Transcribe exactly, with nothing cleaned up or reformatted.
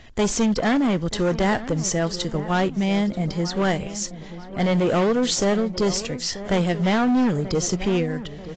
They seemed unable to adapt themselves to the white man and his ways, and in the older settled districts they have now nearly disappeared.